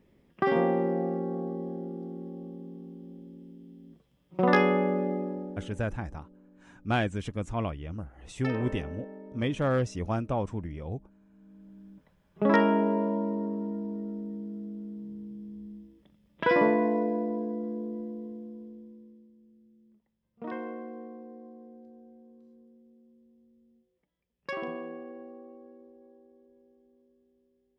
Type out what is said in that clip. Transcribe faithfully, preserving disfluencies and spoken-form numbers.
实在太大，麦子是个糙老爷们儿，胸无点目，没事儿喜欢到处旅游。